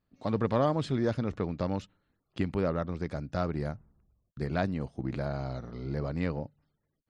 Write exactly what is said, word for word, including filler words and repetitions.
Cuando preparábamos el viaje nos preguntamos quién puede hablarnos de Cantabria, del año jubilar lebaniego,